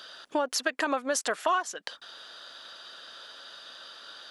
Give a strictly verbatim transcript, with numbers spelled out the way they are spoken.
What's become of Mister Fawcett?